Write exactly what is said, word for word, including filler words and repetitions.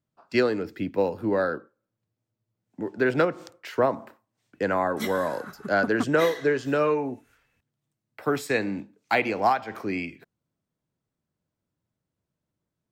dealing with people who are, there's no Trump in our world. Uh, there's no, there's no person ideologically